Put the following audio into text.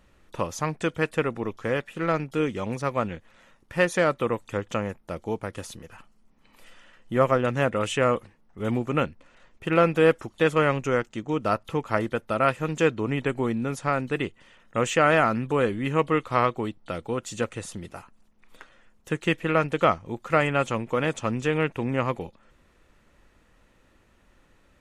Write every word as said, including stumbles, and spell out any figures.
상트페테르부르크의 핀란드 영사관을 폐쇄하도록 결정했다고 밝혔습니다. 이와 관련해 러시아 외무부는 핀란드의 북대서양조약기구 나토 가입에 따라 현재 논의되고 있는 사안들이 러시아의 안보에 위협을 가하고 있다고 지적했습니다. 특히 핀란드가 우크라이나 정권의 전쟁을 독려하고